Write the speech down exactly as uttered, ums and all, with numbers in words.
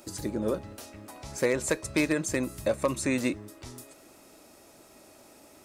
വെച്ചിരിക്കുന്നത് sales experience in F M C G